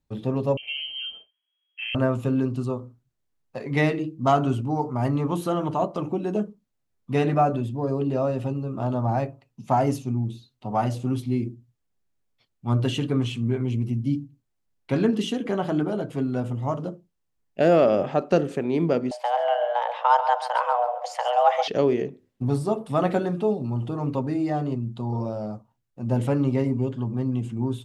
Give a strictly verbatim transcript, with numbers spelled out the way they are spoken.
قلت له طب انا في الانتظار. جالي بعد اسبوع، مع اني بص انا متعطل كل ده. جالي بعد اسبوع يقول لي اه يا فندم انا معاك فعايز فلوس. طب عايز فلوس ليه؟ ما انت الشركه مش مش بتديك. كلمت الشركه انا، خلي بالك في ال- في الحوار ده. ايوه، حتى الفنيين بقى بيستغلوا الحوار ده بصراحة، وبيستغلوه وحش قوي يعني. بالظبط، فانا كلمتهم قلت لهم طب ايه يعني انتوا، آه، ده الفني جاي بيطلب مني فلوس